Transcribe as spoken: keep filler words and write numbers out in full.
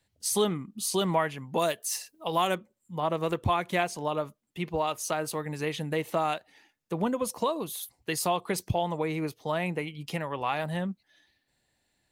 slim, slim margin. But a lot of, a lot of other podcasts, a lot of people outside this organization, they thought the window was closed. They saw Chris Paul and the way he was playing, that you can't rely on him.